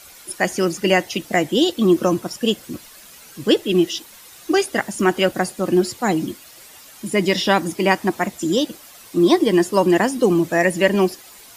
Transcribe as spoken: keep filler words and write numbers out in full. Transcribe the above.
скосил взгляд чуть правее и негромко вскрикнул. Выпрямившись, быстро осмотрел просторную спальню. Задержав взгляд на портьере, медленно, словно раздумывая, развернулся